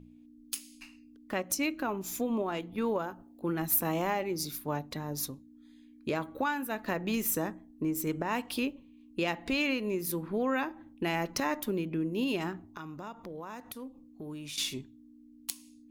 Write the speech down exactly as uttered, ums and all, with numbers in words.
Katika mfumo wa jua kuna sayari zifuatazo. Ya kwanza kabisa ni Zebaki, ya pili ni Zuhura na ya tatu ni Dunia ambapo watu huishi.